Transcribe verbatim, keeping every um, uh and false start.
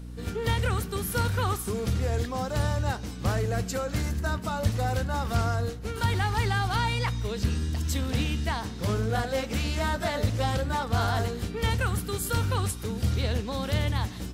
Negros tus ojos, tu piel morena, baila cholita pa'l carnaval. Baila, baila, baila, pollita churita, con la alegría del carnaval. Negros tus ojos, tu piel morena,